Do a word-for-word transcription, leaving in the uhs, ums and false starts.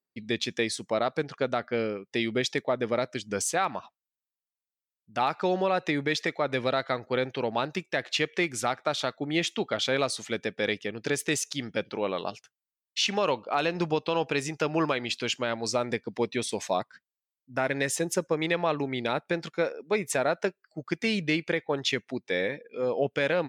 de ce te-ai supărat, pentru că dacă te iubește cu adevărat își dă seama. Dacă omul ăla te iubește cu adevărat ca în curentul romantic, te acceptă exact așa cum ești tu, că așa e la suflete pereche, nu trebuie să te schimbi pentru ălălalt. Și mă rog, Alain de Botton o prezintă mult mai mișto și mai amuzant decât pot eu să o fac, dar în esență pe mine m-a luminat pentru că, băi, îți arată cu câte idei preconcepute uh, operăm